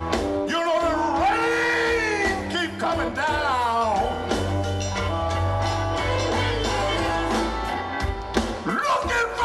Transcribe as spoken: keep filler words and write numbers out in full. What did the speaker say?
You know the rain keep coming down. Looking for